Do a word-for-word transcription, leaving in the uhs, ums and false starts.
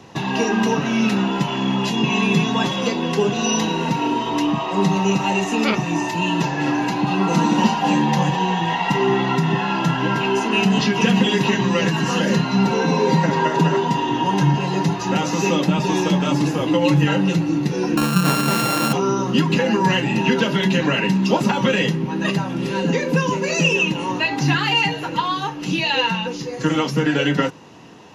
She's definitely getting ready to slay. That's what's up, that's what's up, that's what's up. Come on here. You came ready. You definitely came ready. What's happening? You told me. The Giants are here. Couldn't have studied any better.